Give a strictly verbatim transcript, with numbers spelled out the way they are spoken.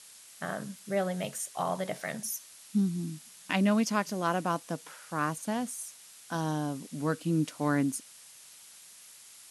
um, really makes all the difference. Mm-hmm. I know we talked a lot about the process of working towards